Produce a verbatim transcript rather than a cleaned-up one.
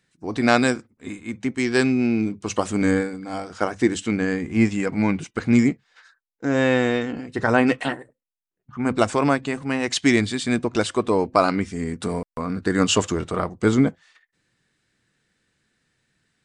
Ό,τι να είναι, οι τύποι δεν προσπαθούν να χαρακτηριστούν οι ίδιοι από μόνοι τους παιχνίδι. Ε, και καλά είναι. Έχουμε πλατφόρμα και έχουμε experiences. Είναι το κλασικό το παραμύθι των εταιριών software τώρα που παίζουν.